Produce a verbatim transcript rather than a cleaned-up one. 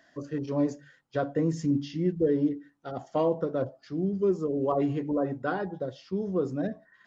As regiões já têm sentido aí a falta das chuvas ou a irregularidade das chuvas, né?